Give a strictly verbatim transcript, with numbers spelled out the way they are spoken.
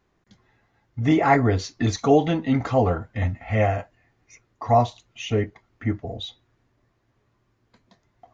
The iris is golden in color and has cross-shaped pupils.